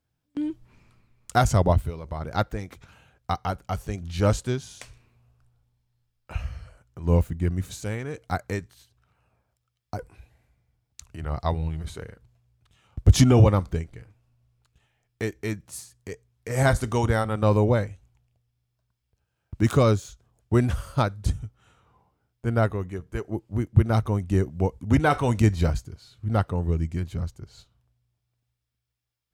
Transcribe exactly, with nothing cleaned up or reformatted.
Mm-hmm. That's how I feel about it. I think, I, I, I think justice. Lord, forgive me for saying it. I, it's, I, you know, I won't even say it. But you know what I'm thinking. It, it's, it, it has to go down another way. Because we're not, they're not going to give, they, we, we're not going to get what, we're not going to get justice. We're not going to really get justice.